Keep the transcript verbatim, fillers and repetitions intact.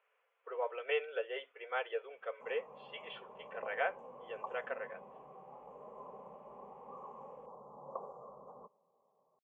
Probablement la llei primària d'un cambrer sigui sortir carregat i entrar carregat.